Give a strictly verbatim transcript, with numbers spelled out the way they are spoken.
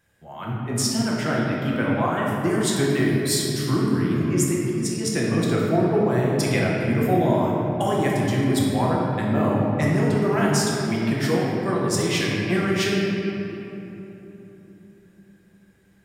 Juan, instead of trying to keep it alive, there's good news. TruGreen is the easiest and most affordable way to get a beautiful lawn. All you have to do is water and mow, and they'll do the rest. Weed control, fertilization, aeration,